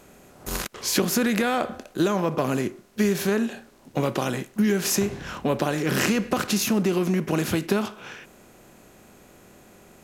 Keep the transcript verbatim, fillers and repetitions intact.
Sur ce les gars, là on va parler P F L, on va parler U F C, on va parler répartition des revenus pour les fighters.